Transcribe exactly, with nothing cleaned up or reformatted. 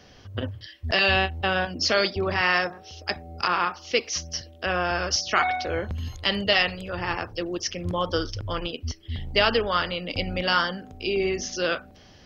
Uh, um, so you have a, a fixed uh, structure, and then you have the wood skin modeled on it. The other one in, in Milan is uh,